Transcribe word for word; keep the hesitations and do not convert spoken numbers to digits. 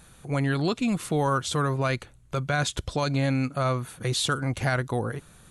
When you're looking for sort of like the best plugin of a certain category,